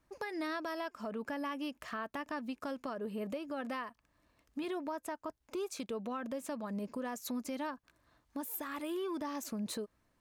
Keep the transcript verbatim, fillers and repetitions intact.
म नाबालखहरूका लागि खाताका विकल्पहरू हेर्दै गर्दा मेरो बच्चा कति छिटो बढ्दैछ भन्ने कुरा सोचेर म साह्रै उदास हुन्छु।